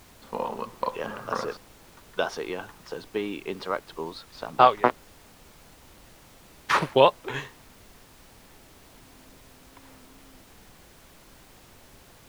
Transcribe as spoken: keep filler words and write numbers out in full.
Oh, yeah, that's it. That's it, yeah. It says B Interactables. Sample. Oh, yeah. What?